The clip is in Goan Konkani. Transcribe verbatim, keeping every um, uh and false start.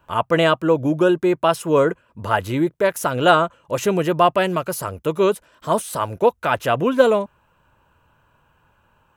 आपणें आपलो गूगल पे पासवर्ड भाजी विकप्याक सांगलां अशें म्हज्या बापायन म्हाका सांगतकच हांव सामको काचाबूल जालों.